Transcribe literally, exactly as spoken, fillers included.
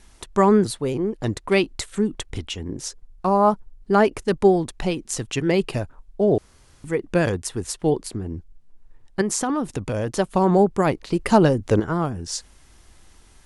bronzewing and great fruit pigeons are, like the bald pates of Jamaica, all favourite birds with sportsmen, and some of the birds are far more brightly coloured than ours.